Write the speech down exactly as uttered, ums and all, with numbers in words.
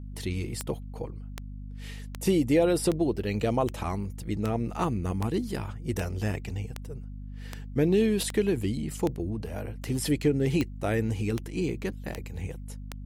tre i Stockholm. Tidigare så bodde en gammal tant vid namn Anna-Maria i den lägenheten. Men nu skulle vi få bo där tills vi kunde hitta en helt egen lägenhet.